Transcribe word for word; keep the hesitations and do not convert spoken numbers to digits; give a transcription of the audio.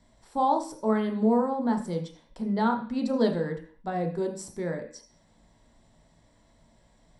False or an immoral message cannot be delivered by a good spirit.